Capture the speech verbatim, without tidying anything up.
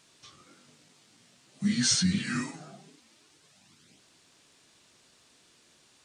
We see you.